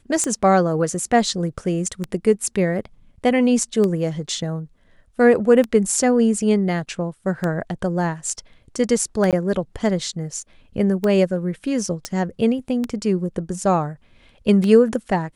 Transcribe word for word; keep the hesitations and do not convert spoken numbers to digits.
Missus Barlow was especially pleased with the good spirit that her niece Julia had shown, for it would have been so easy and natural for her at the last to display a little pettishness in the way of a refusal to have anything to do with the bazaar, in view of the fact